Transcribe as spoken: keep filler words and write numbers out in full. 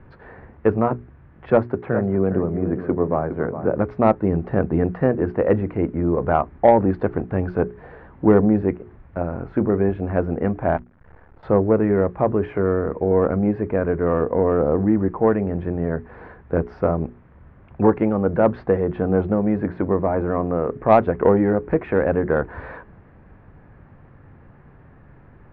is not just to turn you into a music supervisor. That, that's not the intent. The intent is to educate you about all these different things that where music uh, supervision has an impact. So whether you're a publisher or a music editor or a re-recording engineer that's um, working on the dub stage and there's no music supervisor on the project, or you're a picture editor,